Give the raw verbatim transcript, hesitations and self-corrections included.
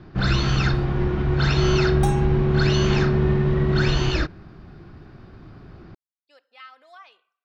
หยุดยาวด้วย